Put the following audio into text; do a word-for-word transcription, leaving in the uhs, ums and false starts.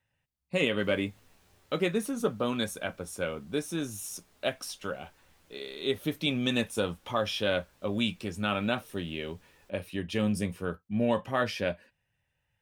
Hey, everybody. Okay, this is a bonus episode. This is extra. If fifteen minutes of Parsha a week is not enough for you, if you're jonesing for more Parsha,